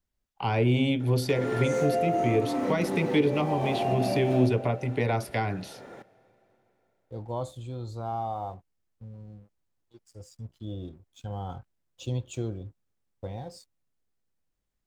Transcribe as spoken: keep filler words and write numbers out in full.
Aí você vem com os temperos. Quais temperos normalmente você usa para temperar as carnes? Eu gosto de usar um mix assim que chama chimichurri. Conhece?